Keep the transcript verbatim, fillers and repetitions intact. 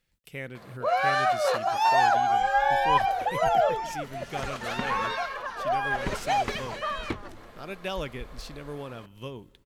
candid- her candidacy before it even before the primaries even got underway. She never won a single vote. Not a delegate, and she never won a vote.